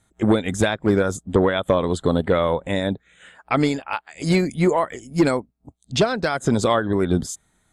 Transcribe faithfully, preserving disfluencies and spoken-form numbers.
it went exactly the, the way I thought it was going to go. And I mean, I, you, you are, you know, John Dodson is arguably the